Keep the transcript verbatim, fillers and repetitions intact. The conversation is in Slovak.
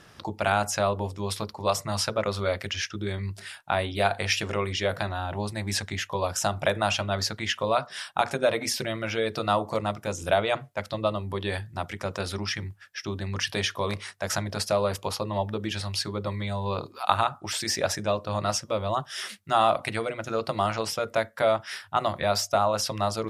práce alebo v dôsledku vlastného sebarozvoja, keďže študujem aj ja ešte v roli žiaka na rôznych vysokých školách, sám prednášam na vysokých školách. Ak teda registrujeme, že je to na úkor napríklad zdravia, tak v tom danom bode napríklad zruším štúdium určitej školy, tak sa mi to stalo aj v poslednom období, že som si uvedomil, aha, už si si asi dal toho na seba veľa. No a keď hovoríme teda o tom manželstve, tak áno, ja stále som názoru,